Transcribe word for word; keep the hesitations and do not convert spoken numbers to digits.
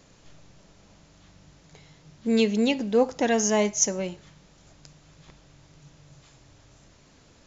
дневник доктора зайцевой